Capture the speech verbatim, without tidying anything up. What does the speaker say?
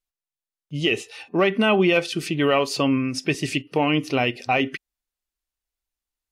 Yes. Right now we have to figure out some specific points like I P